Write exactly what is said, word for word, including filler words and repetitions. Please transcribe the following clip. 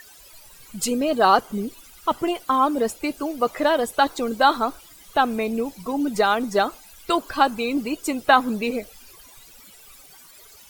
ਜਿਵੇਂ ਰਾਤ ਨੂੰ ਆਪਣੇ ਆਮ ਰਸਤੇ ਤੋਂ ਵੱਖਰਾ ਰਸਤਾ ਚੁਣਦਾ ਹਾਂ ਤਾਂ ਮੈਨੂੰ ਗੁੰਮ ਜਾਣ ਜਾਂ ਧੋਖਾ ਦੇਣ ਦੀ ਚਿੰਤਾ ਹੁੰਦੀ ਹੈ।